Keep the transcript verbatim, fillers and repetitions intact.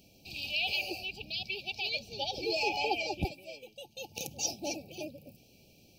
You just need to not be hit by the ball.